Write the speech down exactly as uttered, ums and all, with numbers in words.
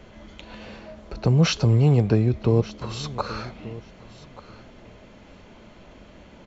потому что мне не дают отпуск